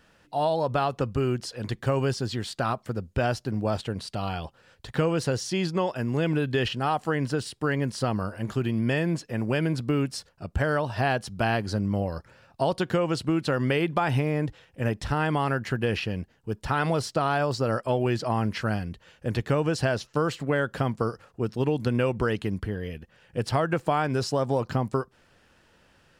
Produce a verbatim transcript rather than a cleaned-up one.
All about the boots, and Tecovas is your stop for the best in Western style. Tecovas has seasonal and limited edition offerings this spring and summer, including men's and women's boots, apparel, hats, bags, and more. All Tecovas boots are made by hand in a time-honored tradition with timeless styles that are always on trend. And Tecovas has first wear comfort with little to no break-in period. It's hard to find this level of comfort.